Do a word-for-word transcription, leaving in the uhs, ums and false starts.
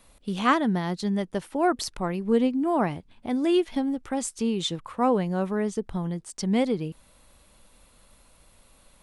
He had imagined that the Forbes party would ignore it and leave him the prestige of crowing over his opponent's timidity.